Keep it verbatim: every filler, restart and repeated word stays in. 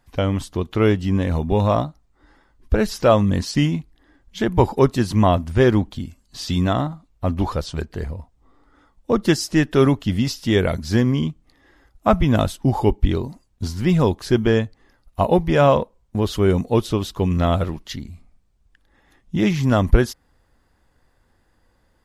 tajomstvo trojediného Boha, predstavme si, že Boh Otec má dve ruky, Syna a Ducha Svätého. Otec tieto ruky vystiera k zemi, aby nás uchopil, zdvihol k sebe a objal vo svojom otcovskom náručí. Ježiš nám predstavil